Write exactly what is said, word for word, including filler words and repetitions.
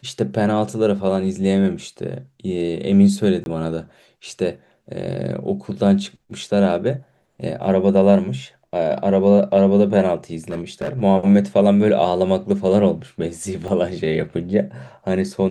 İşte penaltıları falan izleyememişti. Ee, Emin söyledi bana da. İşte e, okuldan çıkmışlar abi. E, arabadalarmış. E, araba, arabada penaltı izlemişler. Muhammed falan böyle ağlamaklı falan olmuş. Messi falan şey yapınca. Hani son